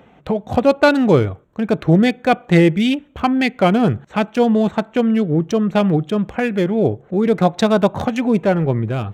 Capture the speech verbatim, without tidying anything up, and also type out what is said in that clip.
더 커졌다는 거예요. 그러니까 도매값 대비 판매가는 사 점 오, 사 점 육, 오 점 삼, 오 점 팔 배로 오히려 격차가 더 커지고 있다는 겁니다.